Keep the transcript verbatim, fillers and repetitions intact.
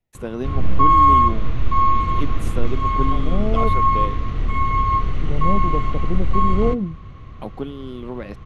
بتستخدمه كل يوم. ايه بتستخدمه كل عشر دقايق؟ جماد وبستخدمه كل يوم او كل ربع